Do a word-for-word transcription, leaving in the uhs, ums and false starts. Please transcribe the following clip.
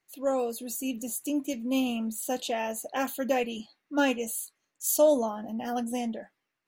throws receive distinctive names such as Aphrodite, Midas, Solon, and Alexander.